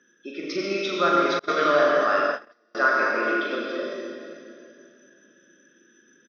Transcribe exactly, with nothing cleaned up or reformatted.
He continued to run his criminal empire until his dagger nearly killed him.